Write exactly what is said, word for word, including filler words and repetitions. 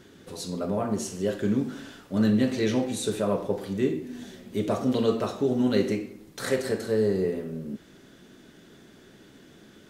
Forcément de la morale, mais c'est-à-dire que nous, on aime bien que les gens puissent se faire leur propre idée. Et par contre, dans notre parcours, nous, on a été très, très, très...